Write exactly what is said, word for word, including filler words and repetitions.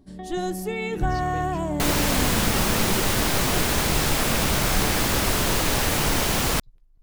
Je suis reine.